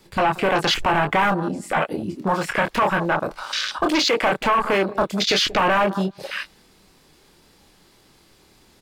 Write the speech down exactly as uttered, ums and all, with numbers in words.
kalafiora ze szparagami, z, może z kartochem nawet. Oczywiście kartochy, oczywiście szparagi.